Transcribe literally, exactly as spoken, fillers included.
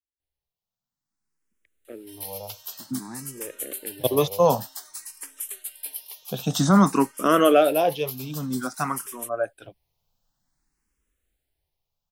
Allora, L e non lo so. Perché ci sono troppe... Ah no, la, la già quindi in realtà manca solo una lettera.